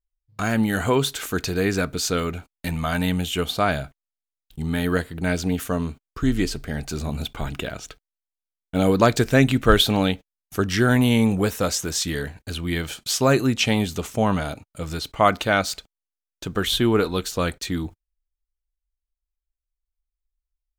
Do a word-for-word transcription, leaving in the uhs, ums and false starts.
I am your host for today's episode, and my name is Josiah. You may recognize me from previous appearances on this podcast. And I would like to thank you personally for journeying with us this year as we have slightly changed the format of this podcast to pursue what it looks like to